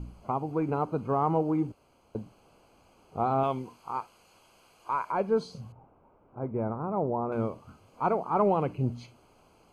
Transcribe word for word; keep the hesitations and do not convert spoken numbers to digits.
Probably not the drama we've um I, I I just again I don't want to I don't I don't want to continue